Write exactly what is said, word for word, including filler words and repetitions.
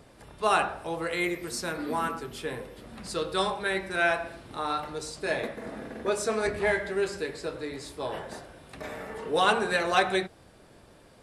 But over eighty percent want to change. So don't make that uh, mistake. What's some of the characteristics of these folks? One, they're likely